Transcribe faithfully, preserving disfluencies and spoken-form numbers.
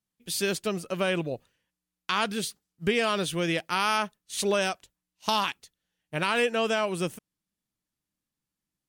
systems available. I just, be honest with you, I slept hot, and I didn't know that was a thing.